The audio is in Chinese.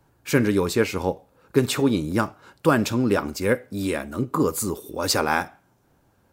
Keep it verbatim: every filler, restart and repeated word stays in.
甚至有些时候跟蚯蚓一样断成两截也能各自活下来。